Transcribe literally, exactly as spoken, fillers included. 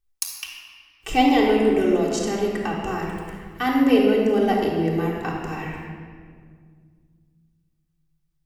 Kenya noyudo loch tarik apar, an be nonyuola e dwe mar apar.